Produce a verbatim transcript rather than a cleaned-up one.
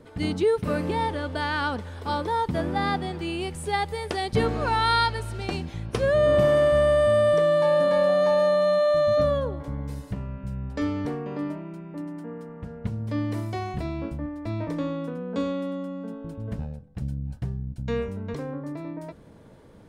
Did you forget about all of the love and the acceptance that you promised me to?